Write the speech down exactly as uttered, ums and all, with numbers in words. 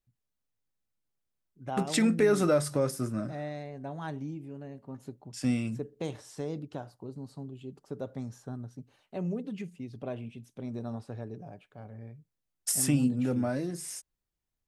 Dá Tinha um peso um, das costas, né? é, dá um alívio, né? Quando você, co- você Sim. percebe que as coisas não são do jeito que você está pensando, assim. É muito difícil para a gente desprender da nossa realidade, cara. É, é Sim, muito ainda difícil. mais.